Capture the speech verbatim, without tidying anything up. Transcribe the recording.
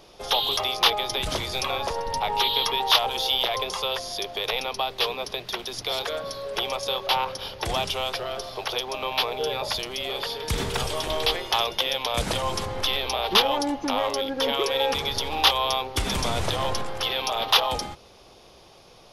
Fuck with these niggas, they treason us. I kick a bitch out if she acting sus. If it ain't about doing nothing to discuss. Me, myself, I, who I trust. Don't play with no money, I'm serious. I don't get my dough, get my dough. I don't really count many niggas, you know I'm getting my dough, getting my dough.